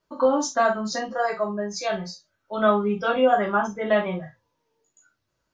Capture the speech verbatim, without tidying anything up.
Consta de un centro de convenciones, un auditorio además de la arena.